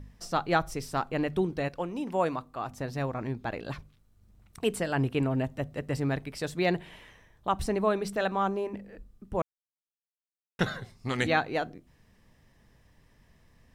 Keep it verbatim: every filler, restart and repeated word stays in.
jatsissa ja ne tunteet on niin voimakkaat sen seuran ympärillä. Itsellänikin on, että, että, että esimerkiksi jos vien lapseni voimistelemaan, niin... no niin. Ja, ja...